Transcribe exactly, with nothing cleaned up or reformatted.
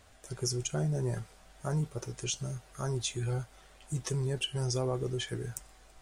Takie zwyczajne nie, ani patetyczne, ani ciche i tym nie przywiązała go do siebie.